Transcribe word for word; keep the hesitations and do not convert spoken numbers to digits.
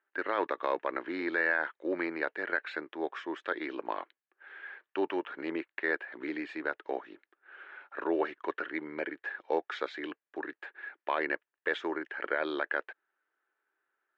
rautakaupan viileää kumin ja teräksen tuoksuista ilmaa. Tutut nimikkeet vilisivät ohi. Ruohikotrimmerit, oksasilppurit, painepesurit, rälläkät.